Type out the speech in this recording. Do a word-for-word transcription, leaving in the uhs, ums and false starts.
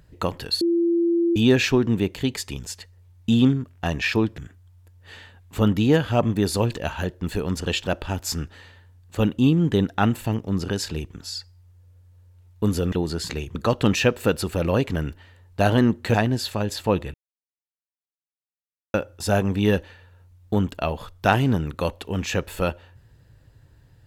Gottes. Dir schulden wir Kriegsdienst, ihm ein Schulden. Von dir haben wir Sold erhalten für unsere Strapazen, von ihm den Anfang unseres Lebens. Unser loses Leben, Gott und Schöpfer zu verleugnen, darin keinesfalls Folge. Sagen wir, und auch deinen Gott und Schöpfer,